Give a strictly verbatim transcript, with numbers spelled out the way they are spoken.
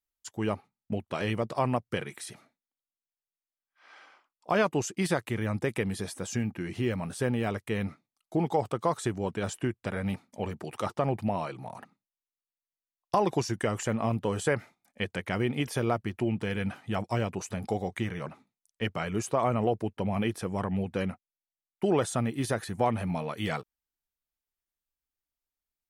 iskuja, mutta eivät anna periksi. Ajatus isäkirjan tekemisestä syntyi hieman sen jälkeen, kun kohta kaksivuotias tyttäreni oli putkahtanut maailmaan. Alkusykäyksen antoi se, että kävin itse läpi tunteiden ja ajatusten koko kirjon, epäilystä aina loputtomaan itsevarmuuteen, tullessani isäksi vanhemmalla iällä.